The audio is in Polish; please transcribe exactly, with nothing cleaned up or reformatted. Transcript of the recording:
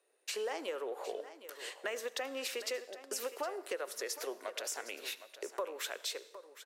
silenie ruchu. Najzwyczajniej w świecie zwykłemu kierowcy jest trudno czasami poruszać się